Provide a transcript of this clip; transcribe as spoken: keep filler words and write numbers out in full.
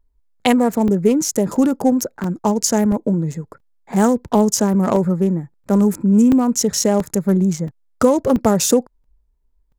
En waarvan de winst ten goede komt aan Alzheimer-onderzoek. Help Alzheimer overwinnen. Dan hoeft niemand zichzelf te verliezen. Koop een paar sokken